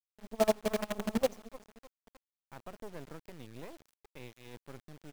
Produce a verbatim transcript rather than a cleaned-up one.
Aparte del rock en inglés, eh, por ejemplo,